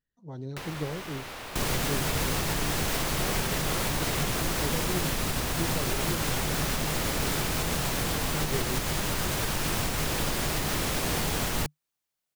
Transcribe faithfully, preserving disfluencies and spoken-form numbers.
và những quấy rối thì mình phải làm cái giáo viên yêu cầu giáo viên làm việc